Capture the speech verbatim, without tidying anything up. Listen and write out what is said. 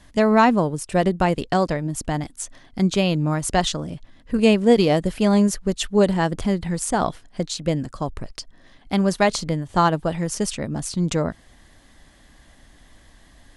Their arrival was dreaded by the elder Miss Bennets, and Jane more especially, who gave Lydia the feelings which would have attended herself had she been the culprit, and was wretched in the thought of what her sister must endure.